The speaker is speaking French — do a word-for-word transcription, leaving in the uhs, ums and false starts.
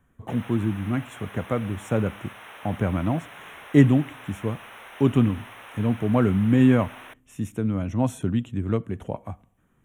composé d'humains qui soient capables de s'adapter en permanence et donc qui soient autonomes. Et donc pour moi, le meilleur système de management, c'est celui qui développe les trois A.